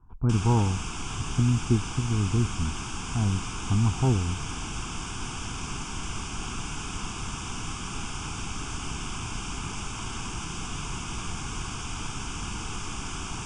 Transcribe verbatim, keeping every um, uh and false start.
Despite of all, the tendency of civilization has, on the whole,